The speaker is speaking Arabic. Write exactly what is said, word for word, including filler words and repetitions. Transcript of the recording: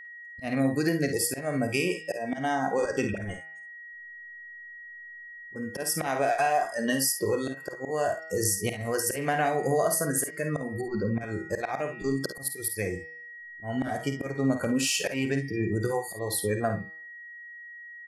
يعني موجود ان الاسلام لما جه منع وقت البنات، وانت اسمع بقى الناس تقول لك طب هو إز يعني هو ازاي منعه، هو اصلا ازاي كان موجود، امال العرب دول تكسروا ازاي؟ ما هم اكيد برضو ما كانوش اي بنت بيودوها وخلاص، والا